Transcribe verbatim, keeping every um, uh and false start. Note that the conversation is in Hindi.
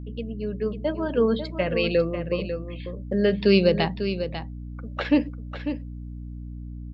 लेकिन यूट्यूब पे वो रोस्ट कर रही लोगों को। मतलब तू ही बता, तू ही बता।